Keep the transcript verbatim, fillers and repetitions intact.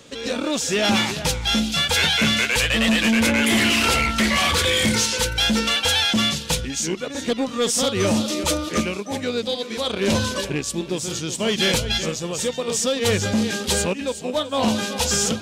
De Rusia. Y su América en un Rosario, el orgullo de todo mi barrio. Tres puntos es Spider, San Sebastián, Buenos Aires, sonido cubano.